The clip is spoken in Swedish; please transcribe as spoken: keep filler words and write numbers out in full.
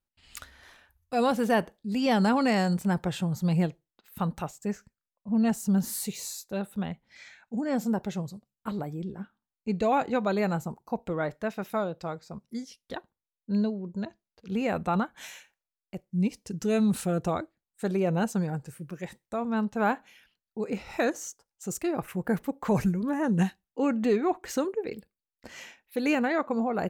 Och jag måste säga att Lena, hon är en sån här person som är helt fantastisk. Hon är som en syster för mig. Och hon är en sån där person som alla gillar. Idag jobbar Lena som copywriter för företag som ICA, Nordnet, Ledarna. Ett nytt drömföretag för Lena som jag inte får berätta om än tyvärr. Och i höst så ska jag få åka upp på kollo med henne. Och du också om du vill. För Lena och jag kommer hålla ett